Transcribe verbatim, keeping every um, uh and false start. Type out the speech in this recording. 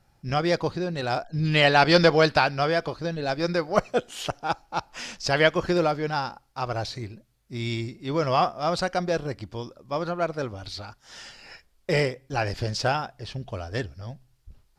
No había cogido ni, la, ni el avión de vuelta, no había cogido ni el avión de vuelta. Se había cogido el avión a, a Brasil. Y, y bueno, va- vamos a cambiar de equipo, vamos a hablar del Barça. Eh, la defensa es un coladero, ¿no?